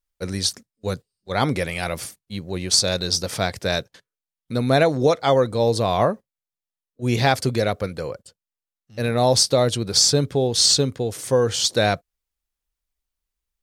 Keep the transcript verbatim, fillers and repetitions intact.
at least what, what I'm getting out of what you said is the fact that no matter what our goals are, we have to get up and do it. And it all starts with a simple, simple first step